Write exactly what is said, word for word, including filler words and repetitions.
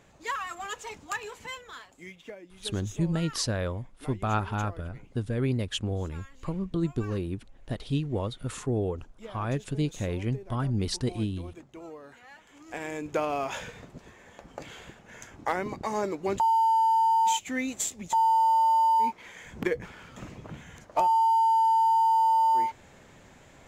Yeah, I want to take. Why you famous? You, you just who made sail for Bar Harbor the very next morning probably believed that he was a fraud hired for the occasion by Mister E. And uh, I'm on one street. The, uh,